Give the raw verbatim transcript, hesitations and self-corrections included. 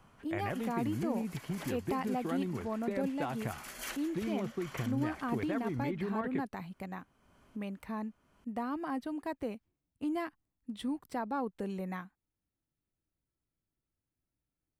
Iñak gari do eta lagi bonodol lagi ᱤᱧ ᱴᱷᱮᱱ ᱱᱚᱣᱟ ᱟᱹᱰᱤ ᱱᱟᱯᱟᱭ ᱫᱷᱟᱨᱚᱱᱟ ᱛᱟᱦᱮᱸ ᱠᱟᱱᱟ, ᱢᱮᱱᱠᱷᱟᱱ ᱫᱟᱢ ᱟᱸᱡᱚᱢ ᱠᱟᱛᱮ ᱤᱧᱟᱹᱜ ᱡᱷᱩᱸᱠ ᱪᱟᱵᱟ ᱩᱛᱟᱹᱨ ᱞᱮᱱᱟ ᱾